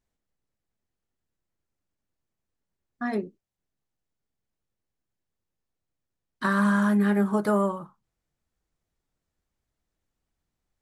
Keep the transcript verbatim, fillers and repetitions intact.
はい。ああ、なるほど。